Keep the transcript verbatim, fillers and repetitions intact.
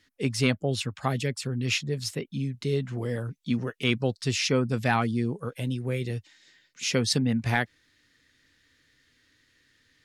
examples or projects or initiatives that you did where you were able to show the value or any way to show some impact?